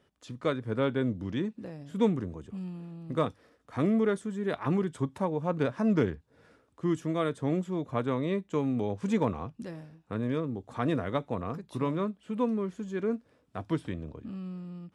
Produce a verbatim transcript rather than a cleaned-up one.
집까지 배달된 물이 네. 수돗물인 거죠. 음. 그러니까 강물의 수질이 아무리 좋다고 한들 그 중간에 정수 과정이 좀 뭐 후지거나 네. 아니면 뭐 관이 낡았거나 그쵸. 그러면 수돗물 수질은 나쁠 수 있는 거죠. 음,